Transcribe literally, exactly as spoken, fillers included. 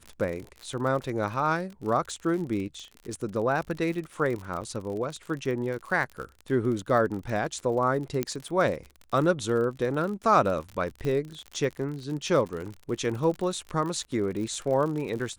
bank, surmounting a high, rock-strewn beach, is the dilapidated frame house of a West Virginia cracker, through whose garden patch the line takes its way, unobserved and unthought of by pigs, chickens, and children, which in hopeless promiscuity swarm the interstate